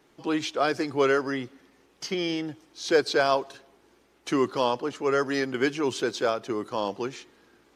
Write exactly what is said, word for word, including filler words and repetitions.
accomplished, I think, what every teen sets out to accomplish, what every individual sets out to accomplish.